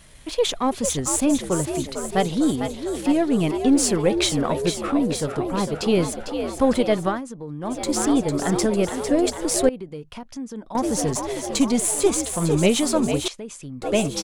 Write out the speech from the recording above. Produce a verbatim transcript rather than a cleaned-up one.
British officers sent for Lafitte, but he, fearing an insurrection of the crews of the privateers, thought it advisable not to see them until he had first persuaded their captains and officers to desist from the measures on which they seemed bent.